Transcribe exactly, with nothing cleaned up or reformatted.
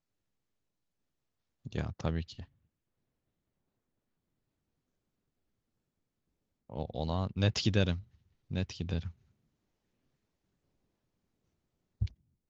Ya tabii ki. O- Ona net giderim. Net giderim.